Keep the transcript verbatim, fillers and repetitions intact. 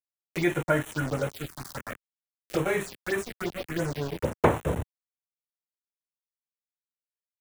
to get the pipe through, but that's just a second. So basically, basically what we're going to do